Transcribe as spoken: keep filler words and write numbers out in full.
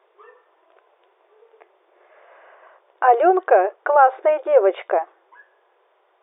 Аленка классная девочка.